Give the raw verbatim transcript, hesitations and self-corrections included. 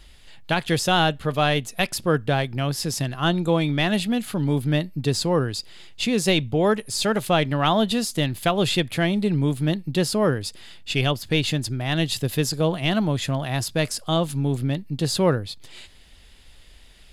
Doctor Saad provides expert diagnosis and ongoing management for movement disorders. She is a board-certified neurologist and fellowship-trained in movement disorders. She helps patients manage the physical and emotional aspects of movement disorders.